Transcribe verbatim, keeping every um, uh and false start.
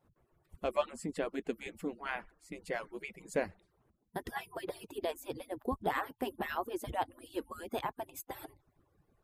À, vâng, xin chào biên tập viên Phương Hoa, xin chào quý vị thính giả. À, thưa anh, mới đây thì đại diện Liên Hợp Quốc đã cảnh báo về giai đoạn nguy hiểm mới tại Afghanistan.